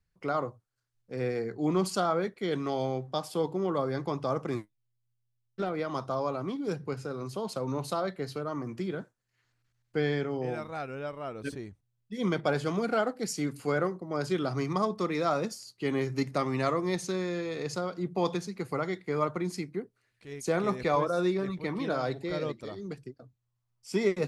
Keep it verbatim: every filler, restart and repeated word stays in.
Claro, eh, uno sabe que no pasó como lo habían contado al principio. Él había matado al amigo y después se lanzó. O sea, uno sabe que eso era mentira, Era pero raro, era raro, sí. sí, me pareció muy raro que si fueron, como decir, las mismas autoridades quienes dictaminaron ese, esa hipótesis que fue la que quedó al principio, Que, sean que los que ahora después, digan y que después mira, quieran hay que, buscar hay que otra. investigar. Sí,